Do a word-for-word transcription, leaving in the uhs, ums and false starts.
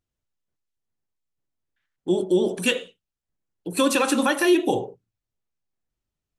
O, o, porque, porque o Ancelotti não vai cair, pô.